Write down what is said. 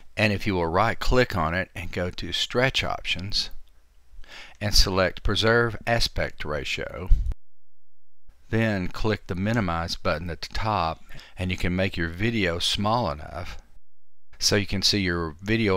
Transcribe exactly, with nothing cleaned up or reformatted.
And if you will right click on it and go to Stretch Options and select Preserve Aspect Ratio, then click the Minimize button at the top, and you can make your video small enough so you can see your video